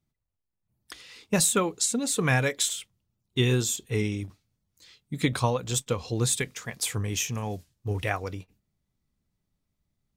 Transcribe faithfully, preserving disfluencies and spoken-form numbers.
Yeah, so cinesomatics is a, you could call it just a holistic transformational modality.